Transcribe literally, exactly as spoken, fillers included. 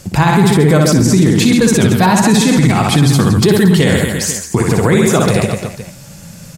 Package pickups and see your cheapest and fastest shipping options from different carriers with the rates update.